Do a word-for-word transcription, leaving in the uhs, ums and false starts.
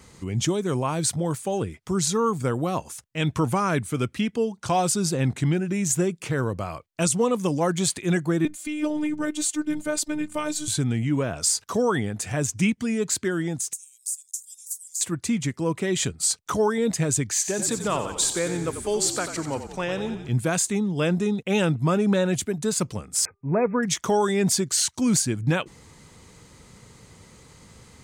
to enjoy their lives more fully, preserve their wealth, and provide for the people, causes, and communities they care about. As one of the largest integrated fee-only registered investment advisors in the U S, Corient has deeply experienced strategic locations. Corient has extensive knowledge spanning the full spectrum of planning, investing, lending, and money management disciplines. Leverage Corient's exclusive network